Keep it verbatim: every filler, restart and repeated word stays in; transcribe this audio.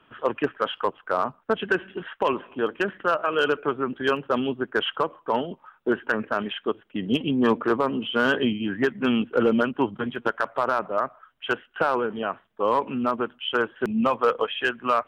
orkiestra szkocka. Znaczy to jest z Polski orkiestra, ale reprezentująca muzykę szkocką z tańcami szkockimi i nie ukrywam, że z jednym z elementów będzie taka parada przez całe miasto, nawet przez nowe osiedla